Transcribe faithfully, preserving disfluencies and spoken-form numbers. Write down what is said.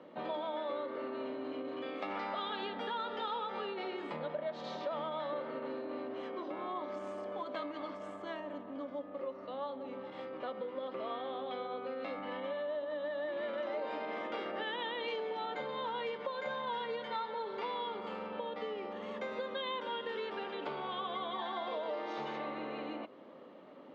Прохали та благали, ей, подай, подай нам, Господи, з неба дрібні дощі.